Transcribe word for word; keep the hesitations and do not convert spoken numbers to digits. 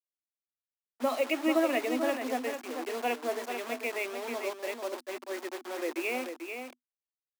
No, es que te digo la verdad, yo nunca le puse atención, yo nunca le puse atención, yo me quedé en uno, dos, tres, cuatro, seis, nueve, diez,